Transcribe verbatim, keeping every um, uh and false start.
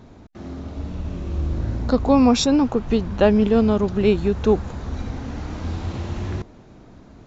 какую машину купить до миллиона рублей youtube